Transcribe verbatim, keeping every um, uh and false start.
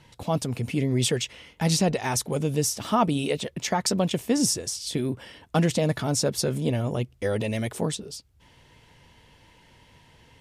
quantum computing research. I just had to ask whether this hobby attracts a bunch of physicists who understand the concepts of, you know, like aerodynamic forces.